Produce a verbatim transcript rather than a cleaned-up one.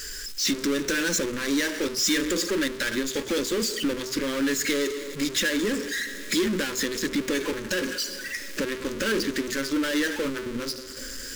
Si tú entrenas a una I A con ciertos comentarios jocosos, lo más probable es que dicha I A tienda a hacer ese tipo de comentarios. Por el contrario, si utilizas una I A con algunos